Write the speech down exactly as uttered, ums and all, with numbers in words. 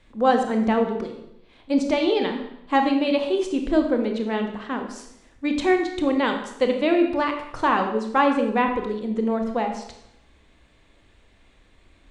was undoubtedly, and Diana, having made a hasty pilgrimage around the house, returned to announce that a very black cloud was rising rapidly in the northwest.